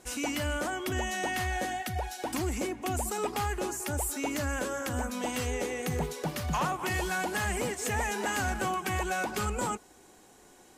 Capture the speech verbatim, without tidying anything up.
अखिया में तू ही बसल बारू ससिया में, आवेला नहीं चैना रोवेला दोनों